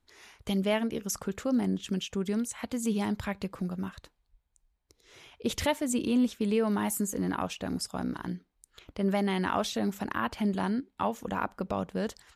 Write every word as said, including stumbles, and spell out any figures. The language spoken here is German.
Denn während ihres Kulturmanagementstudiums hatte sie hier ein Praktikum gemacht. Ich treffe sie ähnlich wie Leo meistens in den Ausstellungsräumen an. Denn wenn eine Ausstellung von Arthändlern auf- oder abgebaut wird,